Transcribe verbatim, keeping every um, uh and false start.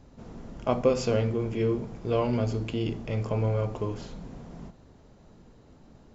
Upper Serangoon View Lorong Marzuki and Commonwealth Close